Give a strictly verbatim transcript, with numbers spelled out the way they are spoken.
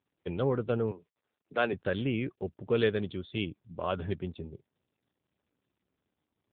చిన్న ఉడతను దాని తల్లి ఒప్పుకోలేదని చూసి బాధనిపించింది.